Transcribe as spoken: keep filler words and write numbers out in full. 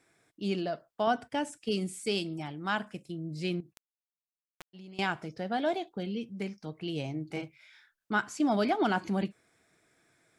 il podcast che insegna il marketing gentile allineato ai tuoi valori e quelli del tuo cliente. Ma Simo, vogliamo un attimo ricordare